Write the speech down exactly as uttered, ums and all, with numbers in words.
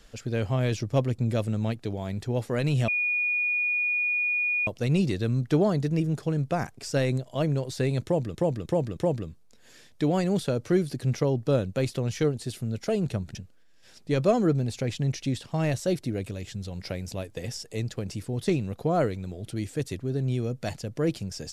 with Ohio's Republican Governor Mike DeWine to offer any help they needed, and DeWine didn't even call him back, saying, "I'm not seeing a problem, problem, problem, problem." DeWine also approved the controlled burn based on assurances from the train company. The Obama administration introduced higher safety regulations on trains like this in twenty fourteen, requiring them all to be fitted with a newer, better braking system.